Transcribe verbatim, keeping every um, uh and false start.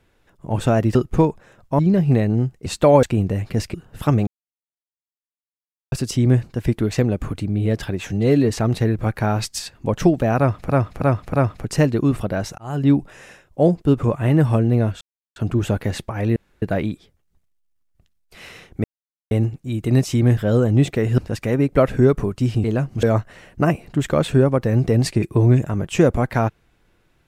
Og så er de tæt på og ligner hinanden historisk endda kan ske fra mængden. I første time der fik du eksempler på de mere traditionelle samtalepodcasts, hvor to værter patter, patter, patter, fortalte ud fra deres eget liv og bød på egne holdninger, som du så kan spejle dig i. Men i denne time reddet af nysgerrighed, der skal vi ikke blot høre på de eller Nej, du skal også høre, hvordan danske unge amatørpodcasts